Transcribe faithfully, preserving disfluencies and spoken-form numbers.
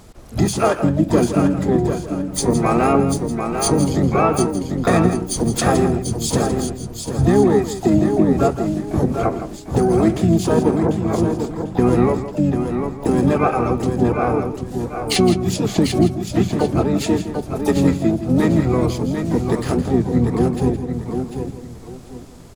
These are illegal imports from Malawi, from Zimbabwe, and from China. They were staying in that compound. They were working inside the compound. They were locked in. They were never allowed to go out. So this is a good big operation that we think many laws of the country in the country.